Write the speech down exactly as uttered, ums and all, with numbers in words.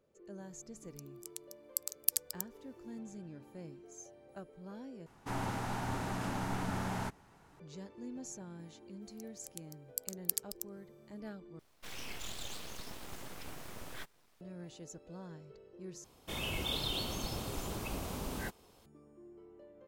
Elasticity. After cleansing your face, apply it. Gently massage into your skin in an upward and outward. Nourish is applied. Your